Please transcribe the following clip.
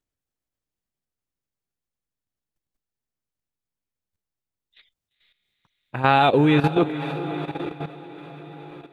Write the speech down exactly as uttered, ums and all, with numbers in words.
Ah, uy, eso es lo que...